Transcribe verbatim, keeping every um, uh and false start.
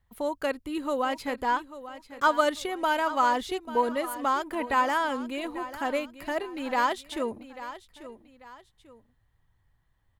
નફો કરતી હોવા છતાં, આ વર્ષે મારા વાર્ષિક બોનસમાં ઘટાડા અંગે હું ખરેખર નિરાશ છું.